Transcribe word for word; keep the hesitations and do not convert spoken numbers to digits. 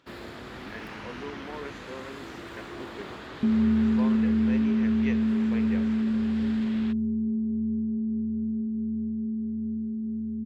And although more restaurants have opened, we found that many have yet to find their food.